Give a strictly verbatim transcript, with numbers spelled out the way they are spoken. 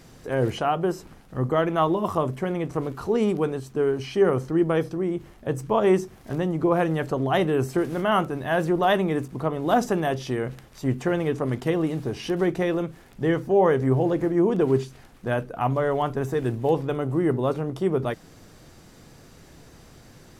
Erev Shabbos, regarding the halacha of turning it from a kli when it's the shir of three by three, it's boys, and then you go ahead and you have to light it a certain amount, and as you're lighting it, it's becoming less than that shir, so you're turning it from a keli into shivrei kelim. Therefore, if you hold like Rabbi Yehuda, which that Amar wanted to say that both of them agree, or Belazar and Kibbutz, like